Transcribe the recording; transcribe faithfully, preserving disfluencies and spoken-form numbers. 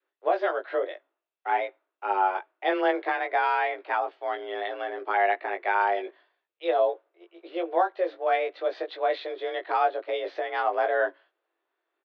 wasn't recruited, right? Uh, inland kind of guy in California, Inland Empire, that kind of guy. And, you know, he worked his way to a situation, junior college. Okay, you're sending out a letter